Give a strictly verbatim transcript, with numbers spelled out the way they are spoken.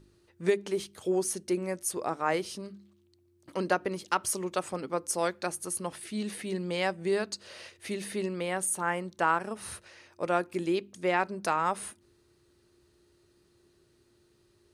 wirklich große Dinge zu erreichen. Und da bin ich absolut davon überzeugt, dass das noch viel, viel mehr wird, viel, viel mehr sein darf oder gelebt werden darf.